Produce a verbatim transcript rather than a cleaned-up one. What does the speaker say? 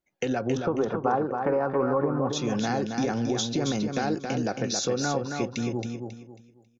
El abuso verbal crea dolor emocional y angustia mental en la persona objetivo.